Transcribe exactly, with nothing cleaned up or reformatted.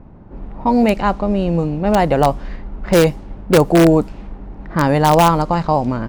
ห้องเมคอัพก็มีมึงไม่เป็นไรเดี๋ยวเราโอเคเดี๋ยวกูหาเวลาว่างแล้วก็ให้เขาออกมา